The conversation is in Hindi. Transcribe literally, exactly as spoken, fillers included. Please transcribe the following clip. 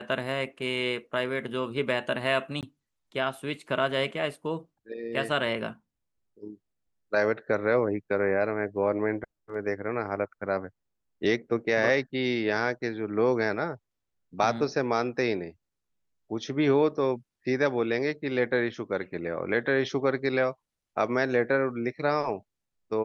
बेहतर है कि प्राइवेट जॉब ही बेहतर है अपनी? क्या स्विच करा जाए क्या इसको? कैसा रहेगा? प्राइवेट कर रहे हो वही करो यार, मैं गवर्नमेंट में देख रहा हूँ ना, हालत खराब है। एक तो क्या ब- है कि यहाँ के जो लोग हैं ना, बातों हम्म। से मानते ही नहीं। कुछ भी हो तो सीधा बोलेंगे कि लेटर इशू करके ले आओ, लेटर इशू करके ले आओ। अब मैं लेटर लिख रहा हूँ तो